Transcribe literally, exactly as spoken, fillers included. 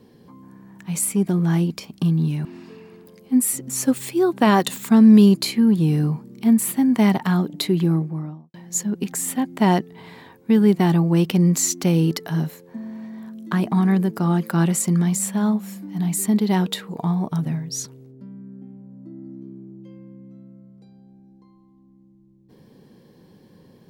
I see the light in you. And so feel that from me to you and send that out to your world. So accept that, really that awakened state of, I honor the God, Goddess in myself, and I send it out to all others.